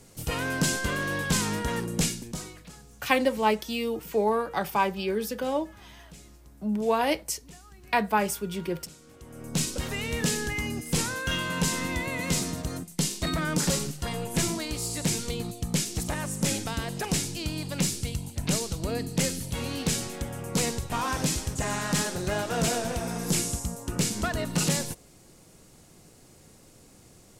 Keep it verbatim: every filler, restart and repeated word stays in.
kind of like you four or five years ago, what advice would you give to